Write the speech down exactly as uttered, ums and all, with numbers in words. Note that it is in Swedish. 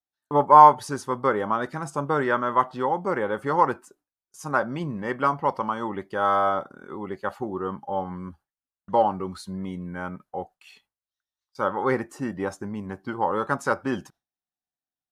Ja, precis. Var börjar man? Det kan nästan börja med vart jag började. För jag har ett sånt där minne. Ibland pratar man i olika, olika forum om barndomsminnen och så här, vad är det tidigaste minnet du har? Och jag kan inte säga att bil